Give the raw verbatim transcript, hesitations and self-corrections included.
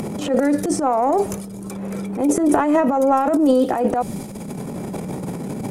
sugar dissolve. And since I have a lot of meat, I double